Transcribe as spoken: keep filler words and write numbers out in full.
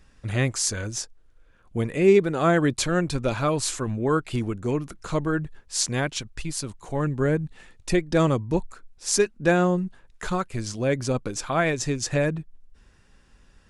And Hank says, when Abe and I returned to the house from work, he would go to the cupboard, snatch a piece of cornbread, take down a book, sit down, cock his legs up as high as his head,